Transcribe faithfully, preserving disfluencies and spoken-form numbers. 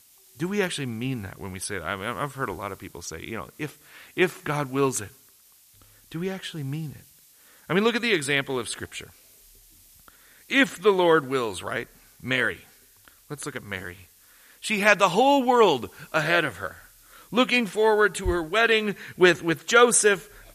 Do we actually mean that when we say that? I mean, I've heard a lot of people say, you know, if if God wills it. Do we actually mean it? I mean, look at the example of Scripture. If the Lord wills, right? Mary. Let's look at Mary. She had the whole world ahead of her, looking forward to her wedding with, with Joseph,